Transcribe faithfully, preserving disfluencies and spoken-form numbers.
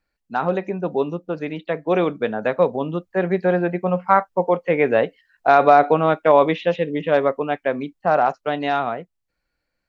না হলে কিন্তু বন্ধুত্ব জিনিসটা গড়ে উঠবে না। দেখো, বন্ধুত্বের ভিতরে যদি কোনো ফাঁক ফোকর থেকে যায়, আহ, বা কোনো একটা অবিশ্বাসের বিষয় বা কোনো একটা মিথ্যার আশ্রয় নেওয়া হয়,